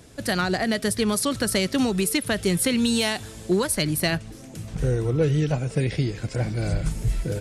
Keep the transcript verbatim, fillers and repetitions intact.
على أن تسليم السلطة سيتم بصفة سلمية وسلسة. والله هي لحظة تاريخية، خاطر احنا